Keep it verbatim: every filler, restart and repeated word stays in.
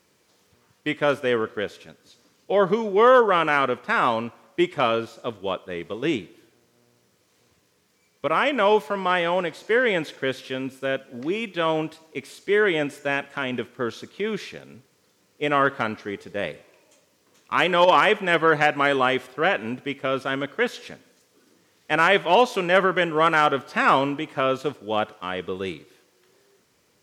because they were Christians, or who were run out of town because of what they believe. But I know from my own experience, Christians, that we don't experience that kind of persecution in our country today. I know I've never had my life threatened because I'm a Christian. And I've also never been run out of town because of what I believe.